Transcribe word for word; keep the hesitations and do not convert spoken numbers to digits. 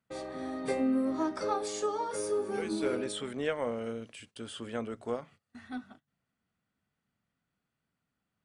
Plus, euh, les souvenirs, euh, tu te souviens de quoi?